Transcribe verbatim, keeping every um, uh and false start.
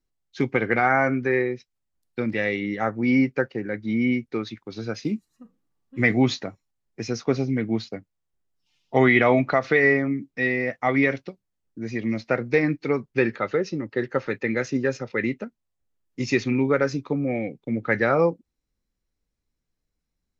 súper grandes, donde hay agüita, que hay laguitos y cosas así. Me gusta, esas cosas me gustan. O ir a un café eh, abierto, es decir, no estar dentro del café, sino que el café tenga sillas afuerita. Y si es un lugar así como, como callado,